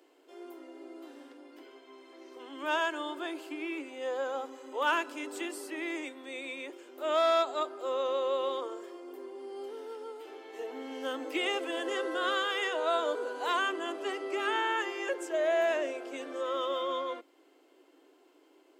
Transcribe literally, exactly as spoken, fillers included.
Right over here, why can't you see me? Oh, oh, oh. And I'm giving it my all, but I'm not the guy you're taking on.